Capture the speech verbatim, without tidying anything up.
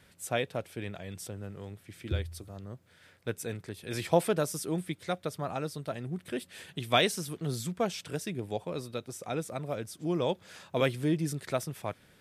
Zeit hat für den Einzelnen irgendwie vielleicht sogar, ne? Letztendlich. Also ich hoffe, dass es irgendwie klappt, dass man alles unter einen Hut kriegt. Ich weiß, es wird eine super stressige Woche, also das ist alles andere als Urlaub, aber ich will diesen Klassenfahrt